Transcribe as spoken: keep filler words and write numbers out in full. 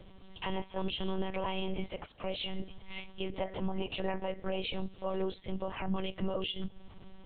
An assumption underlying these expressions is that the molecular vibration follows simple harmonic motion.